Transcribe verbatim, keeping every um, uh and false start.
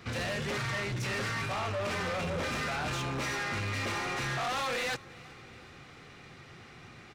dedicated follower of fashion. Oh yes.